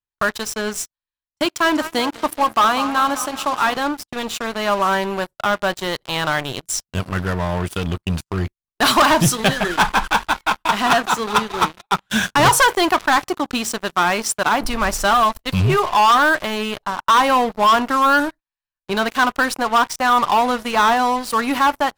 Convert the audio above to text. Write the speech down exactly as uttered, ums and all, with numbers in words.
purchases. Take time to think before buying non-essential items to ensure they align with our budget and our needs. Yep, my grandma always said looking's free. Oh, absolutely. Absolutely. I also think a practical piece of advice that I do myself, if mm-hmm. you are a uh, aisle wanderer, you know, the kind of person that walks down all of the aisles, or you have that